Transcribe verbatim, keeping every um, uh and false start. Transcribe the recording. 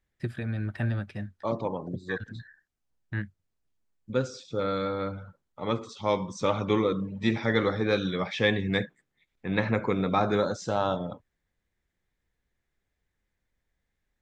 تفرق من مكان لمكان. اه طبعا بالظبط. مم. بس ف عملت اصحاب بصراحه، دول دي الحاجه الوحيده اللي وحشاني هناك، ان احنا كنا بعد بقى الساعه